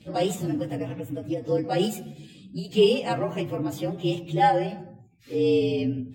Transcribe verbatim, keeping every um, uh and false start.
Un país, una encuesta que es representativa de todo el país y que arroja información que es clave eh,